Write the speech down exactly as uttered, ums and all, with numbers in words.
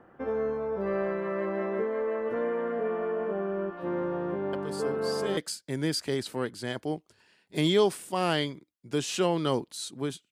Episode six, in this case, for example, and you'll find the show notes, which